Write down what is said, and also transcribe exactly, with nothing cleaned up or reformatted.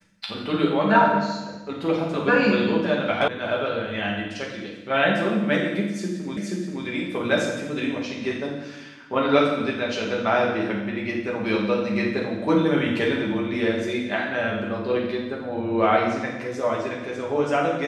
قُلت له وأنا نعم. قُلت له حتى لو بيض طيب. بيضاتي أنا باحاول إن أنا أبقى يعني بشكل جيد. فأنا عايز أقول لِك بما إنِّك جبتِ سيرة المد سيرة المديرين، فللأسف في مديرين وحشين جدًا، وأنا دلوقتي المدير اللي أنا شغال معاه بيحبني جدًا وبيقدّرني جدًا، وكل ما بيكلمني بيقول لي: "يا زين إحنا بنقدّرك جدًا وعايزينك كذا وعايزينك كذا." وهو زعلان جدًا.